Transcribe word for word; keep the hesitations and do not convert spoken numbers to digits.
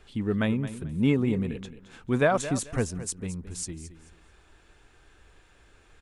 He remained for nearly a minute, without his presence being perceived.